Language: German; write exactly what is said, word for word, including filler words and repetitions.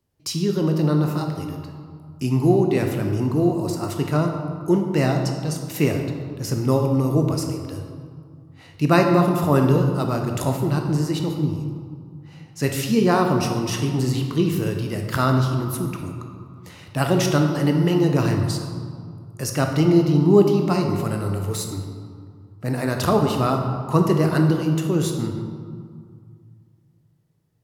Tiere miteinander verabredet. Ingo, der Flamingo aus Afrika, und Bert, das Pferd, das im Norden Europas lebte. Die beiden waren Freunde, aber getroffen hatten sie sich noch nie. Seit vier Jahren schon schrieben sie sich Briefe, die der Kranich ihnen zutrug. Darin standen eine Menge Geheimnisse. Es gab Dinge, die nur die beiden voneinander wussten. Wenn einer traurig war, konnte der andere ihn trösten.